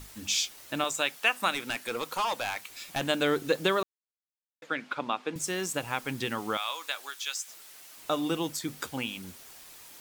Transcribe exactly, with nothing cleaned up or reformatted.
And I was like, that's not even that good of a callback. And then there there were different comeuppances that happened in a row that were just a little too clean.